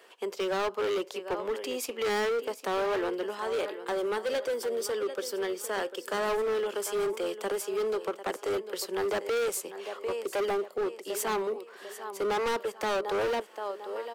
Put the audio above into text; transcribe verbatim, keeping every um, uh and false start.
entregado por el equipo multidisciplinario que ha estado evaluándolos a diario. Además de la atención de salud personalizada que cada uno de los residentes está recibiendo por parte del personal de A P S, Hospital de Ancud y SAMU, Senama ha prestado todo el apoyo